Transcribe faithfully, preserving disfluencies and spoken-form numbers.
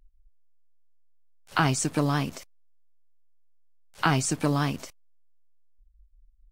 Isoprolite. Isoprolite.